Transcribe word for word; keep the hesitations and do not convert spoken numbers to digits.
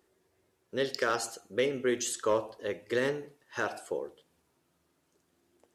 Nel cast Bainbridge Scott e Glenn Hertford.